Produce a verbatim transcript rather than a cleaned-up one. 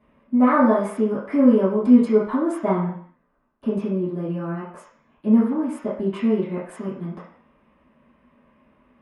Now let us see what Kuya will do to oppose them, continued Lady Aurex, in a voice that betrayed her excitement.